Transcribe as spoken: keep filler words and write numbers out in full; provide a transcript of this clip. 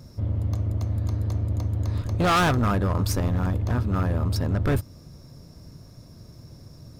You know, I have no idea what I'm saying, right? I have no idea what I'm saying. They're both